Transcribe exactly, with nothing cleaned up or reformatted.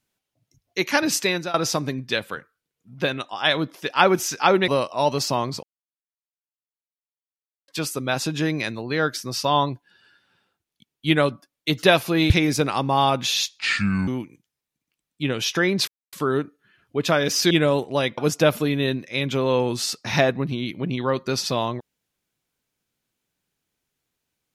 it kind of stands out as something different than I would, th- I would, I would make the, all the songs, just the messaging and the lyrics in the song. You know, it definitely pays an homage to, you know, Strange Fruit, which I assume, you know, like was definitely in Angelo's head when he, when he wrote this song.